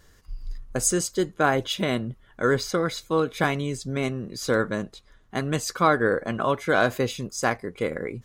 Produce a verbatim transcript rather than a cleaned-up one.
Assisted by Chen, a resourceful Chinese manservant, and Miss Carter, an ultra-efficient secretary.